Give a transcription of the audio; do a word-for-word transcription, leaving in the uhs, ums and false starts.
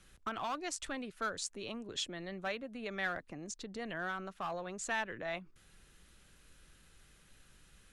On August twenty-first, the Englishmen invited the Americans to dinner on the following Saturday.